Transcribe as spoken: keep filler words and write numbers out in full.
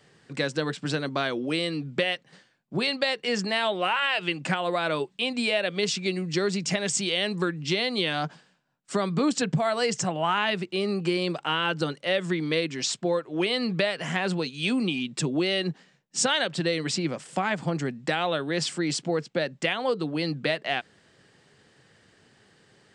Podcast Network's presented by WynnBET. WynnBET is now live in Colorado, Indiana, Michigan, New Jersey, Tennessee, and Virginia. From boosted parlays to live in-game odds on every major sport, WynnBET has what you need to win. Sign up today and receive a five hundred dollars risk-free sports bet. Download the WynnBET app.